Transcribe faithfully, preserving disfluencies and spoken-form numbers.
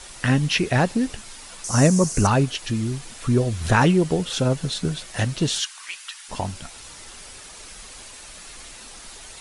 And she added, "I am obliged to you for your valuable services and discreet conduct."